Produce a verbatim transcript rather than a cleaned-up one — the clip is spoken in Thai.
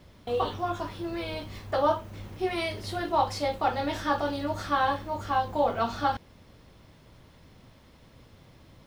ขอโทษค่ะพี่เมย์แต่ว่าพี่เมย์ช่วยบอกเชฟก่อนได้ไหมคะตอนนี้ลูกค้าลูกค้าโกรธแล้วค่ะ